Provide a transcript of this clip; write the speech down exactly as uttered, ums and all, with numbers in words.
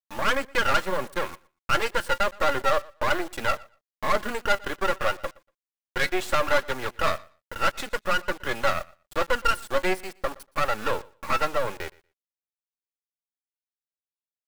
మాణిక్య రాజవంశం అనేక శతాబ్దాలుగా పాలించిన ఆధునిక త్రిపుర ప్రాంతం బ్రిటిష్ సామ్రాజ్యం యొక్క రక్షిత ప్రాంతం క్రింద స్వతంత్ర స్వదేశీ సంస్థానంలో భాగంగా ఉండేది.